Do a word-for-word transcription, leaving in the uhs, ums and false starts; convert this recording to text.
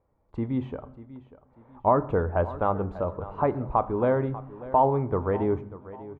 T V show. Arthur has found himself with heightened popularity following the radio